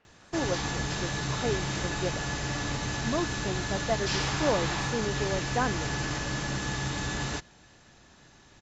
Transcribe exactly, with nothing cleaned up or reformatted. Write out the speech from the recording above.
Foolishness was praised for giving. Most things are better destroyed as soon as you are done with them.